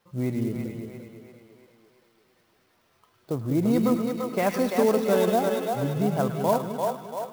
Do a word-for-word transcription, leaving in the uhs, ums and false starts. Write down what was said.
Variable. तो variable कैसे store करेगा? With the help of